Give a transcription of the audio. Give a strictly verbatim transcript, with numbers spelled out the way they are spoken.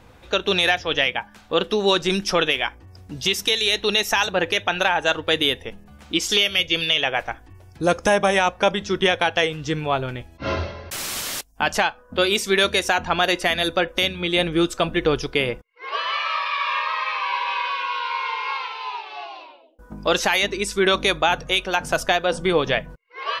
कर तू निराश हो जाएगा और तू वो जिम छोड़ देगा जिसके लिए तूने साल भर के पंद्रह हजार रुपए दिए थे। इसलिए मैं जिम नहीं लगाता। लगता है भाई आपका भी चुटिया काटा इन जिम वालों ने। अच्छा, तो इस वीडियो के साथ हमारे चैनल पर टेन मिलियन व्यूज कंप्लीट हो चुके हैं और शायद इस वीडियो के बाद एक लाख सब्सक्राइबर्स भी हो जाए।